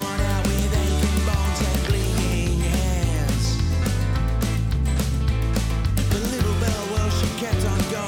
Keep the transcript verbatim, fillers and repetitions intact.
Kept on going.